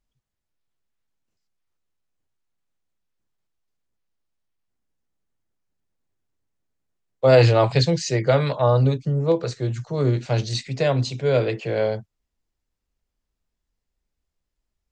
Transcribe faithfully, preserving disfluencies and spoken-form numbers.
Ouais, j'ai l'impression que c'est quand même un autre niveau parce que du coup, euh, enfin, je discutais un petit peu avec, euh,